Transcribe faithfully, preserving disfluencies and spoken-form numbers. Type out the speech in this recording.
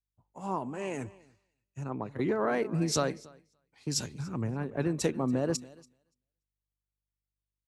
Oh, man. And I'm like, are you all right? And he's like, he's like, no, man, I, I didn't take my medicine.